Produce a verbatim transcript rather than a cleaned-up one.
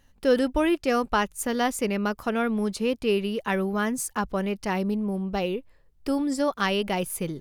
তদুপৰি তেওঁ পাঠশালা চিনেমাখনৰ মুঝে তেৰী আৰু ওৱান্স আপন এ টাইম ইন মুম্বাইৰ তুম জো আয়ে গাইছিল।